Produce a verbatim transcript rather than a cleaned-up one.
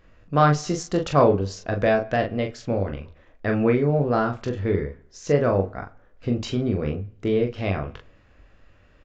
My sister told us about that next morning, and we all laughed at her," said Olga, continuing the account.